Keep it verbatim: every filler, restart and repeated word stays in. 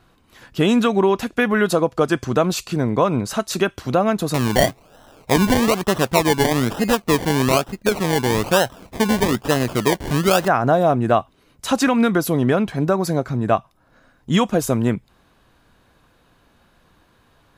개인적으로 택배 분류 작업까지 부담시키는 건 사측의 부당한 처사입니다. 언젠가부터 접하게 된 새벽 배송이나 택배송에 대해서 소비자 입장에서도 분류하지 않아야 합니다. 차질 없는 배송이면 된다고 생각합니다. 이오팔삼 님.